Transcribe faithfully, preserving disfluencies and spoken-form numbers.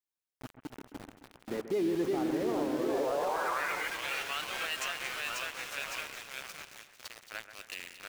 De pie y de parleo. Mando mensaje, mensaje, mensaje, mensaje.